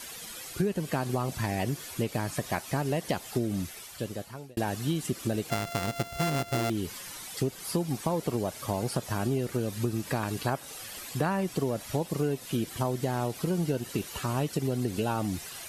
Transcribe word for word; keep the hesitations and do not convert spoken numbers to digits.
เพื่อทำการวางแผนในการสกัดกั้นและจับกุมจนกระทั่งเวลา ยี่สิบนาฬิกาสามสิบห้านาทีชุดซุ่มเฝ้าตรวจของสถานีเรือบึงกาฬครับได้ตรวจพบเรือกีบเพลายาวเครื่องยนต์ติดท้ายจำนวนหนึ่งลำ